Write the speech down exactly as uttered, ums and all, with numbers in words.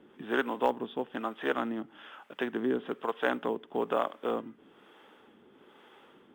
izredno dobro sofinancirani, teh devetdeset procentov, tako da um,